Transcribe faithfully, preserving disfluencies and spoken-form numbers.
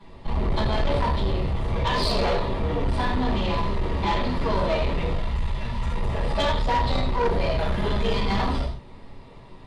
Stops after Kobe will be announced.